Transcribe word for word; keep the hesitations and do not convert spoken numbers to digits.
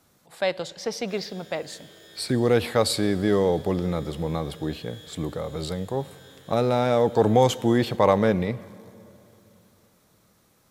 φέτος σε σύγκριση με πέρσι? Σίγουρα έχει χάσει δύο πολύ δυνατές μονάδες που είχε, Σλούκα Βεζένκοφ, αλλά ο κορμός που είχε παραμένει.